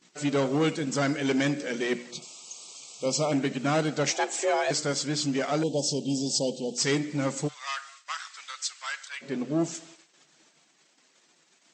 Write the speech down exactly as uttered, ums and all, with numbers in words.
wiederholt in seinem Element erlebt. Dass er ein begnadeter Stadtführer ist, das wissen wir alle, dass er dieses seit Jahrzehnten hervorragend macht und dazu beiträgt, den Ruf